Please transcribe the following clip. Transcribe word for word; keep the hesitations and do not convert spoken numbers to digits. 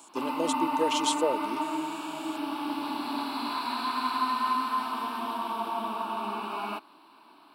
Then it must be precious foggy.